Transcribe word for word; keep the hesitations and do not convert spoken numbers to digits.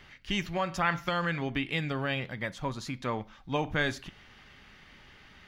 Keith One Time Thurman will be in the ring against Josecito Lopez.